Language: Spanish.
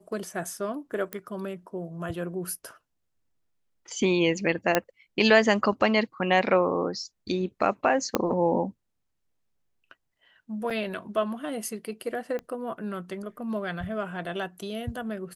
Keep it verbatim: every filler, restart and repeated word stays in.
el sazón, creo que come con mayor gusto. Sí, es verdad. ¿Y lo vas a acompañar con arroz y papas o Bueno, vamos a decir que quiero hacer como, no tengo como ganas de bajar a la tienda, me